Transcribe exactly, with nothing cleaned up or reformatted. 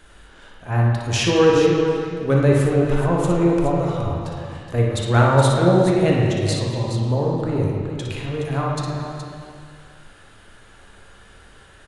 And assuredly, when they fall powerfully upon the heart, they must rouse all the energies of one's moral being to carry out